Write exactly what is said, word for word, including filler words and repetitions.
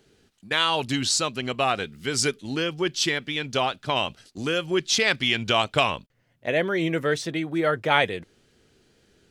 Now do something about it. Visit live with champion dot com. live with champion dot com. At Emory University, we are guided